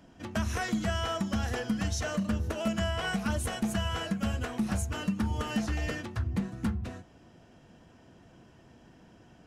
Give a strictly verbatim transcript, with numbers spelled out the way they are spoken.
تحيا الله اللي شرفونا حسن سالمنا وحسب المواجب.